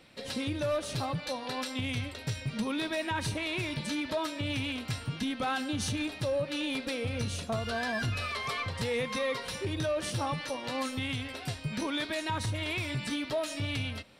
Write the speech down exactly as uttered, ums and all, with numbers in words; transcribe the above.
ছিল স্বপনে ভুলবে না সে জীবনে দিবানিশি করিবে স্মরণ যে দেখিল স্বপনে ভুলবে না সে জীবনে